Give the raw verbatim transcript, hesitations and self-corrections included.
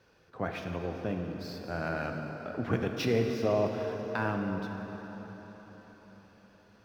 questionable things um, with a chainsaw and